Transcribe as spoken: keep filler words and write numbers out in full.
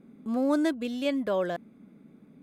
മൂന്ന് billion dollar